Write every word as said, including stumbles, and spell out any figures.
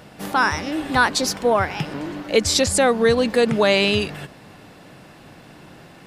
Fun, not just boring. It's just a really good way